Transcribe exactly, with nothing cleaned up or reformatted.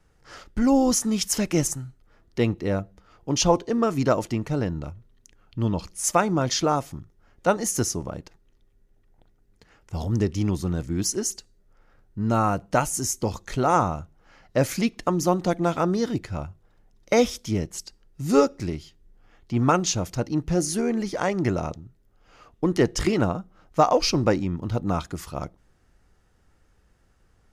Bloß nichts vergessen, denkt er und schaut immer wieder auf den Kalender. Nur noch zweimal schlafen, dann ist es soweit. Warum der Dino so nervös ist? Na, das ist doch klar. Er fliegt am Sonntag nach Amerika. Echt jetzt? Wirklich? Die Mannschaft hat ihn persönlich eingeladen. Und der Trainer war auch schon bei ihm und hat nachgefragt.